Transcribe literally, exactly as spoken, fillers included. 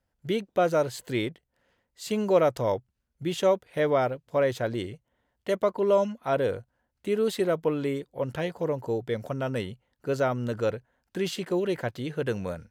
Big बाजार street, Singarathope, bishop हेबार फरायसालि, टेपाकुलम आरो तिरुचिरापल्ली अन्थाइ खरंखौ बेंखननानै गोजाम नोगोर ट्रिचीखौ रैखाथि होदोंमोन।